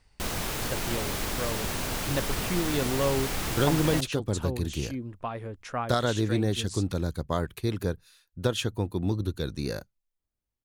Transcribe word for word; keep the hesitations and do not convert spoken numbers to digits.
रंगमंच का पर्दा गिर गया। तारा देवी ने शकुंतला का पाठ खेलकर दर्शकों को मुग्ध कर दिया।